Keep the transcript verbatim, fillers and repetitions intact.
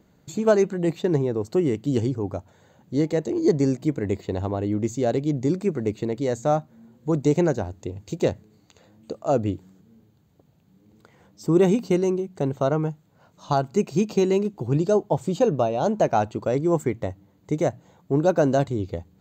इसी वाली प्रेडिक्शन नहीं है दोस्तों ये कि यही होगा, ये कहते हैं कि ये दिल की प्रेडिक्शन है, हमारे यूडीसीआरए की दिल की प्रेडिक्शन है कि ऐसा वो देखना चाहते हैं। ठीक है, तो अभी सूर्य ही खेलेंगे कन्फर्म है, हार्दिक ही खेलेंगे, कोहली का ऑफिशियल बयान तक आ चुका है कि वो फिट है। ठीक है, उनका कंधा ठीक है,